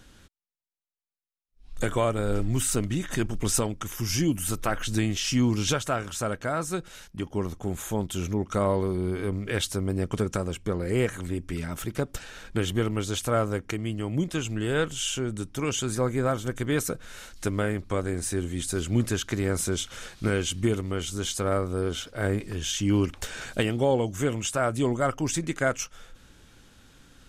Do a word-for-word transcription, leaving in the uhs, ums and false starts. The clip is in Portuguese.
Agora, Moçambique, a população que fugiu dos ataques de Enchiure já está a regressar a casa, de acordo com fontes no local esta manhã contactadas pela R V P África. Nas bermas da estrada caminham muitas mulheres de trouxas e alguidares na cabeça. Também podem ser vistas muitas crianças nas bermas das estradas em Enchiure. Em Angola, o governo está a dialogar com os sindicatos